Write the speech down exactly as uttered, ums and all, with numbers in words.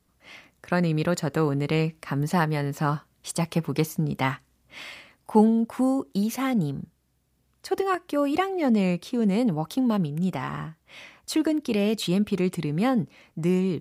그런 의미로 저도 오늘을 감사하면서 시작해 보겠습니다. 공구이사 님, 초등학교 일 학년을 키우는 워킹맘입니다. 출근길에 지엠피를 들으면 늘